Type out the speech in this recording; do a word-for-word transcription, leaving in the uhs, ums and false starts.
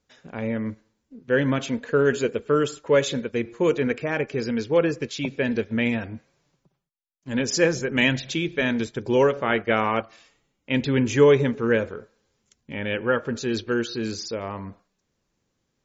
I am very much encouraged that the first question that they put in the catechism is, what is the chief end of man? And it says that man's chief end is to glorify God and to enjoy him forever. And it references verses um,